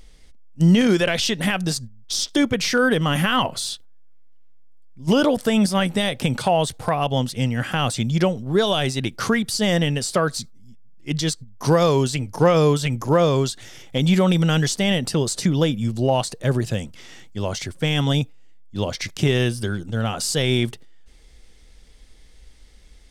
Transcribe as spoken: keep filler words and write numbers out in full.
knew that I shouldn't have this stupid shirt in my house. Little things like that can cause problems in your house, and you don't realize it. It creeps in and it starts, it just grows and grows and grows, and you don't even understand it until it's too late. You've lost everything. You lost your family. You lost your kids. They're, they're not saved.